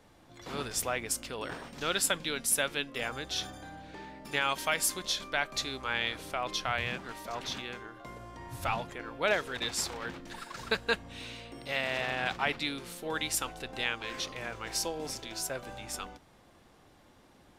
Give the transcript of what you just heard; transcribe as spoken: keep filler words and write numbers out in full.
Oh, this lag is killer. Notice I'm doing seven damage. Now, if I switch back to my Falchion or Falchion or Falcon or whatever it is sword, and I do forty something damage, and my souls do seventy something.